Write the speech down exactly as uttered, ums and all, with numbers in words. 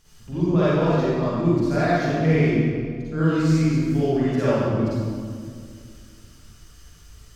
blew my budget on boots. I actually paid early season full retail boots.